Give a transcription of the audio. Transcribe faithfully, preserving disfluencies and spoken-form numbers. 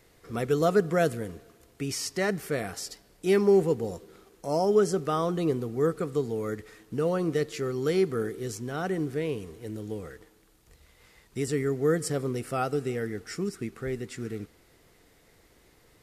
My beloved brethren, be steadfast, immovable, always abounding in the work of the Lord, knowing that your labor is not in vain in the Lord. These are your words, Heavenly Father. They are your truth. We pray that you would encourage